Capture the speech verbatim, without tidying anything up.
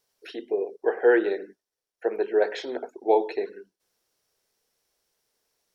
people were hurrying from the direction of Woking.